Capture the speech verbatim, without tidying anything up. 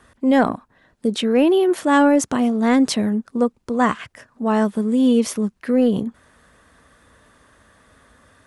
No, the geranium flowers by a lantern look black while the leaves look green.